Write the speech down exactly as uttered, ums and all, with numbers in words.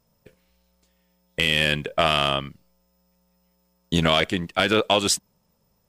And, um, you know, I can, I, I'll just